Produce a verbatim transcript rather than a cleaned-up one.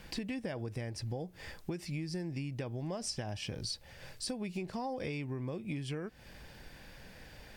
to do that with Ansible with using the double mustaches. So we can call a remote user